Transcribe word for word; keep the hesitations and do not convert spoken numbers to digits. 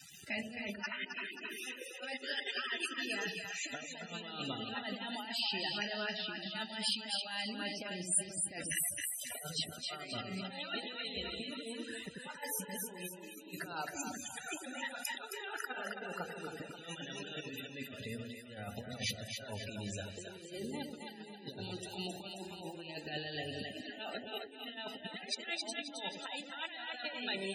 Kan kan. Madam Ashia, Madam Ashia, Madam Ashia, macam sisters.